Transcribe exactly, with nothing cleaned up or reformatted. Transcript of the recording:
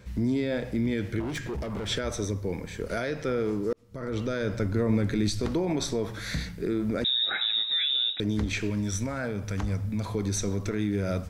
не имеют привычку обращаться за помощью. А это порождает огромное количество домыслов. Они ничего не знают, они находятся в отрыве от